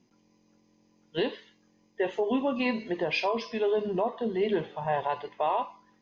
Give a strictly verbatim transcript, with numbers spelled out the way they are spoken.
Riff, der vorübergehend mit der Schauspielerin Lotte Ledl verheiratet war.